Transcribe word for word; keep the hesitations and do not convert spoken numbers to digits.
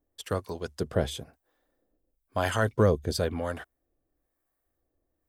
struggle with depression. My heart broke as I mourned her.